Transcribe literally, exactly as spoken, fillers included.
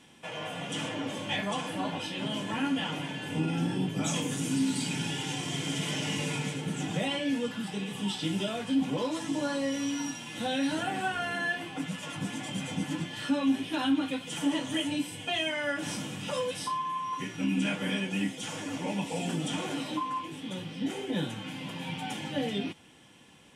Hey, roll call. See a little brown down there. Hey, look who's gonna get some shin guards and rollerblades. Hi, hi, hi. Oh my god, I'm like a fat Britney Spears. Holy sh**. Get them never-headed me from a hole. It's my jam. Hey.